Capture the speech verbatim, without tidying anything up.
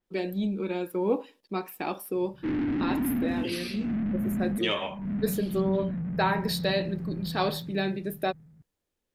Berlin oder so. Du magst ja auch so Arztserien. Das ist halt so Ja. 'n bisschen so dargestellt mit guten Schauspielern, wie das da